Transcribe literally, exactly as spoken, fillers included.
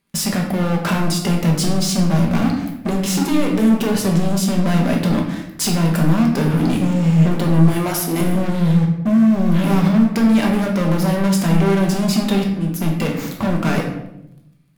私がこう感じていた人身売買、歴史で勉強した人身売買との違いかなというふうに本当に思いますね。うん、うん、いや本当にありがとうございました。いろいろ人身取引について今回